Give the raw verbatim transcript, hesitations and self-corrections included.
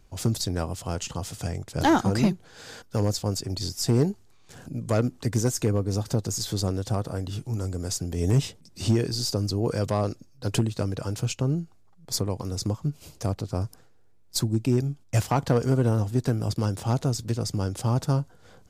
auch fünfzehn Jahre Freiheitsstrafe verhängt werden ah, können. Okay. Damals waren es eben diese zehn, weil der Gesetzgeber gesagt hat, das ist für seine Tat eigentlich unangemessen wenig. Hier ist es dann so, er war natürlich damit einverstanden, was soll er auch anders machen, Tat hat er zugegeben. Er fragt aber immer wieder nach, wird denn aus meinem Vater, wird aus meinem Vater,